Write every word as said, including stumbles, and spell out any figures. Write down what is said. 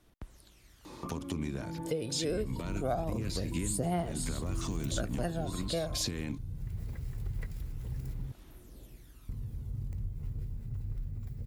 oportunidad. Sin embargo, al día siguiente, el trabajo del señor Morris se...